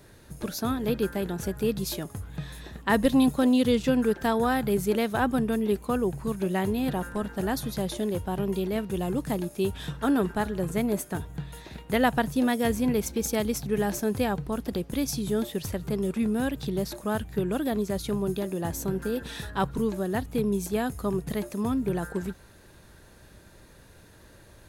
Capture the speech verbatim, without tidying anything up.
pour cent. Les détails dans cette édition. À Birnin-Konni, région d'Ottawa, des élèves abandonnent l'école au cours de l'année, rapporte l'association des parents d'élèves de la localité. On en parle dans un instant. Dans la partie magazine, les spécialistes de la santé apportent des précisions sur certaines rumeurs qui laissent croire que l'Organisation mondiale de la santé approuve l'artémisia comme traitement de la covid dix-neuf.